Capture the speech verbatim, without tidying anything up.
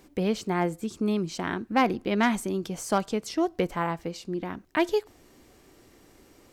بهش نزدیک نمیشم، ولی به محض اینکه ساکت شد به طرفش میرم. اگه